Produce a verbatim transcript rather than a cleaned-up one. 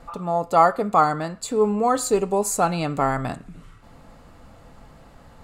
optimal dark environment to a more suitable sunny environment.